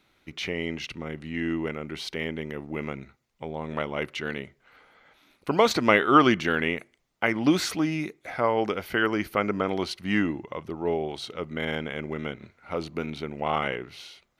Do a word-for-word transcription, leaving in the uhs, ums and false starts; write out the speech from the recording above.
changed my view and understanding of women along my life journey. For most of my early journey, I loosely held a fairly fundamentalist view of the roles of men and women, husbands and wives,